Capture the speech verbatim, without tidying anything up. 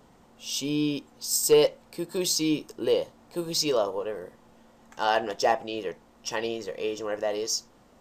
Shi se kukusi le kukusila, whatever. Uh, I don't know, Japanese or Chinese or Asian, whatever that is.